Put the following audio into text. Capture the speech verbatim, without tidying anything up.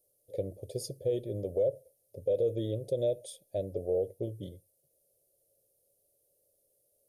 can participate in the web, the better the Internet and the world will be.